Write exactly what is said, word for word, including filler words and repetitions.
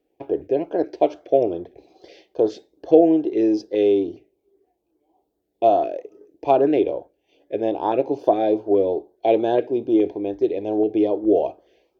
They're not going to touch Poland because Poland is a uh, part of NATO. And then Article five will automatically be implemented, and then we'll be at war.